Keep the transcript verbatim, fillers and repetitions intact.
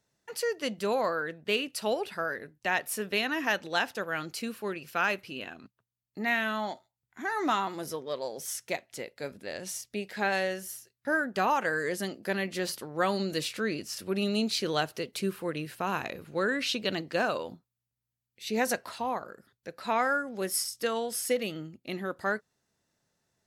Entered the door, they told her that Savannah had left around two forty-five p.m. Now, her mom was a little skeptic of this because her daughter isn't going to just roam the streets. What do you mean she left at two forty-five? Where is she going to go? She has a car. The car was still sitting in her park.